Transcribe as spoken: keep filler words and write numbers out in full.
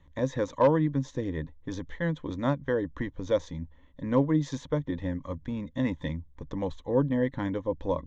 As has already been stated, his appearance was not very prepossessing, and nobody suspected him of being anything but the most ordinary kind of a plug.